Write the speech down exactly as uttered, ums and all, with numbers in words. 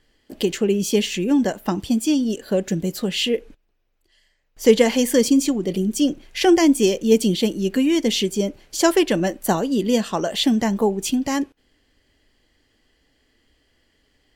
给出了一些实用的防骗建议和准备措施。随着黑色星期五的临近，圣诞节也仅剩一个月的时间，消费者们早已列好了圣诞购物清单。